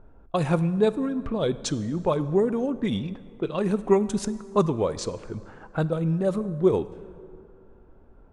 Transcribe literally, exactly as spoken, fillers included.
I have never implied to you by word or deed that I have grown to think otherwise of him, and I never will.